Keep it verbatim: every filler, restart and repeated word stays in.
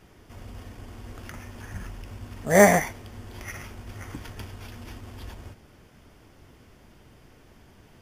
Where?